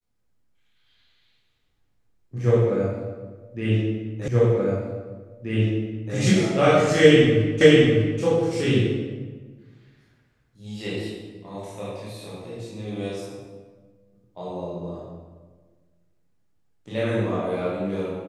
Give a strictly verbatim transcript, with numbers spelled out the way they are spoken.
Yok bayan. Değil. Yok bayan. Değil. Küçük, daha küçüğe in. Küçüğe in. Çok küçüğe in. Yiyecek. Altı saat üst çikolata. İçinde bir meyve suyu. Allah Allah. Bilemedim abi ya, bilmiyorum.